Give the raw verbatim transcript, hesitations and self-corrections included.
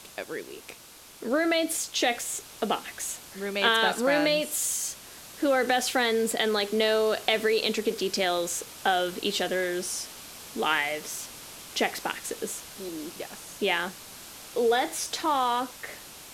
every week. Roommates checks a box. Roommates, uh, best friends. Roommates who are best friends and, like, know every intricate details of each other's lives. Checks boxes. Mm, yes. Yeah. Let's talk